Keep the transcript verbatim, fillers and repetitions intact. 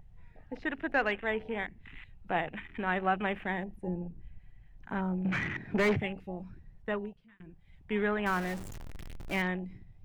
I should have put that like right here. But no, I love my friends and um very thankful that we can be really honest and